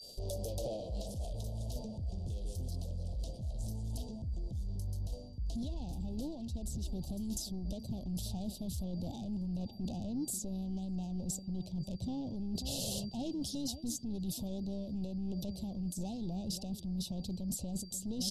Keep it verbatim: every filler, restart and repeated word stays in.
Ja, hallo und herzlich willkommen zu Becker und Pfeiffer Folge hunderteins. Äh, mein Name ist Annika Becker und eigentlich müssten wir die Folge nennen Becker und Seiler. Ich darf nämlich heute ganz herzlich